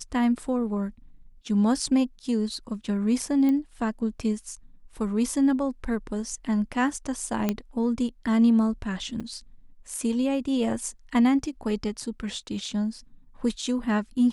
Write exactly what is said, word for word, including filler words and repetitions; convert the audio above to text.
time forward, you must make use of your reasoning faculties for reasonable purpose and cast aside all the animal passions, silly ideas, and antiquated superstitions which you have